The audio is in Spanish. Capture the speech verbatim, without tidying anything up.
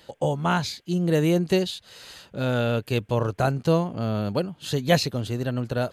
o más ingredientes eh, que por tanto, eh, bueno, se, ya se consideran ultra